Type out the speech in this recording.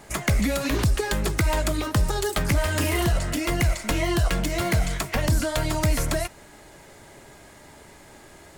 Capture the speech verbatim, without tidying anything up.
Girl, you got the vibe, I'm up for the climb. Get up, get up, get up, get up. Hands on your waist, baby.